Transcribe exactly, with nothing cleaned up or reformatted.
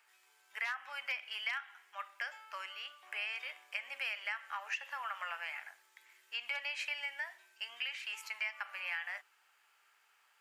ഗ്രാമ്പൂവിന്റെ ഇല, മൊട്ട്, തൊലി, വേര് എന്നിവയെല്ലാം ഔഷധ ഗുണമുള്ളവയാണ്. ഇന്തോനേഷ്യയിൽ നിന്ന് ഇംഗ്ലീഷ് ഈസ്റ്റ് ഇന്ത്യ കമ്പനിയാണ്